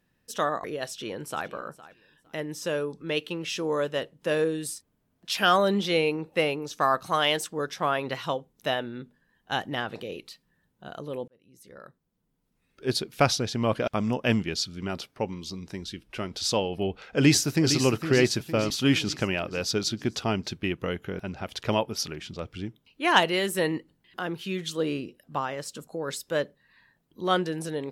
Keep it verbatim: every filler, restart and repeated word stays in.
our E S G and cyber. And so making sure that those challenging things for our clients, we're trying to help them uh, navigate uh, a little bit easier. It's a fascinating market. I'm not envious of the amount of problems and things you're trying to solve, or at least the things, there's a lot of creative uh, solutions coming out there. So it's a good time to be a broker and have to come up with solutions, I presume. Yeah, it is. And I'm hugely biased, of course, but London's an